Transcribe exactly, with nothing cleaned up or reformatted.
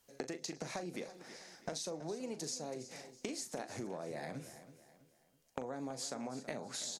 addictive behaviour. And so we need to say, is that who I am? Or am I someone else?